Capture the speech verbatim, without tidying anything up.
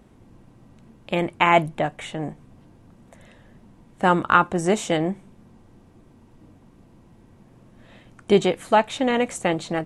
and adduction. Thumb opposition, digit flexion and extension at